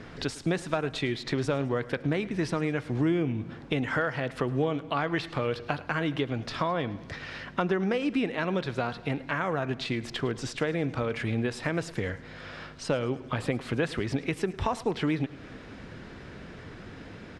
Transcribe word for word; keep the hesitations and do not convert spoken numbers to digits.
dismissive attitude to his own work that maybe there's only enough room in her head for one Irish poet at any given time. And there may be an element of that in our attitudes towards Australian poetry in this hemisphere. So I think for this reason, it's impossible to reason